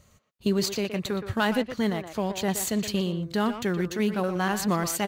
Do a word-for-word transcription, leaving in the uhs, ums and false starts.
He was taken to a private clinic for Argentine Doctor Rodrigo Lasmar said